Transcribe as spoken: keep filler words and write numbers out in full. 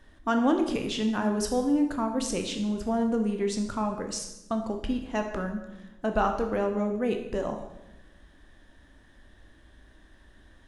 On one occasion, I was holding a conversation with one of the leaders in Congress, Uncle Pete Hepburn, about the railroad rate bill.